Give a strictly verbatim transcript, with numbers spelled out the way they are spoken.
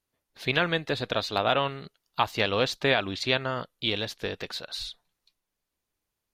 Finalmente se trasladaron hacia el oeste a Luisiana y el este de Texas.